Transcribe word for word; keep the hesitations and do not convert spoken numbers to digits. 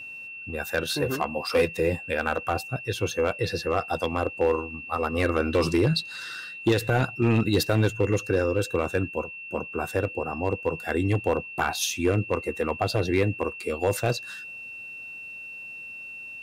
de hacerse uh-huh. famosete, de ganar pasta, eso se va, ese se va a tomar por a la mierda en dos días y está y están después los creadores que lo hacen por, por placer, por amor, por cariño, por pasión, porque te lo pasas bien, porque gozas.